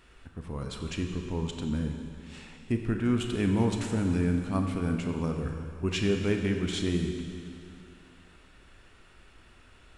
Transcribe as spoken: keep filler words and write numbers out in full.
voice, which he proposed to me. He produced a most friendly and confidential letter, which he had lately received.